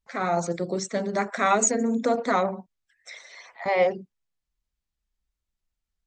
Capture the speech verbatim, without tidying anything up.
Casa, tô gostando da casa num total. É,